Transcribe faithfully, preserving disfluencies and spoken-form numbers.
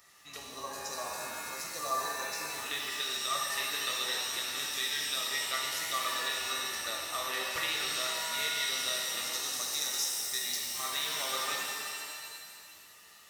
அவர் எப்படி இருந்தார், ஏன் இருந்தார் என்பது மத்திய அரசுக்கு தெரியும். அதையும் அவர்கள்